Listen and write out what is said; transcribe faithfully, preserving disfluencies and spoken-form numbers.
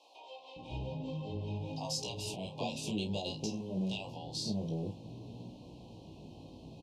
I'll step through by three minute intervals.